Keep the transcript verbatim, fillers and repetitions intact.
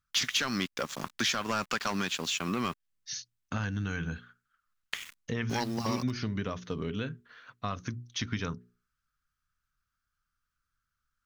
Çıkacağım mı ilk defa? Dışarıda hayatta kalmaya çalışacağım değil mi? Aynen öyle. Evde Vallahi... durmuşum bir hafta böyle. Artık çıkacaksın.